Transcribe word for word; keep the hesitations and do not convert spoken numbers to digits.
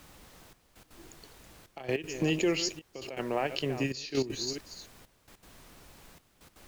I hate sneakers, but I'm liking these shoes.